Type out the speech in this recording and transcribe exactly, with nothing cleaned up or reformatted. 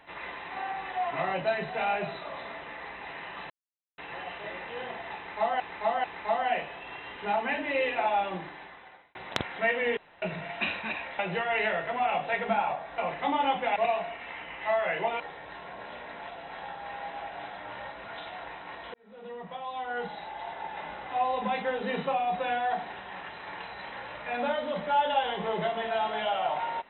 All right, thanks, guys. All right, all right, all right. Now maybe, um, maybe, as you're right here, come on up, take a bow. Oh, come on up, guys. Well, all right. Well, these are the repellers, all the bikers you saw up there, and there's the skydiving crew coming down the aisle.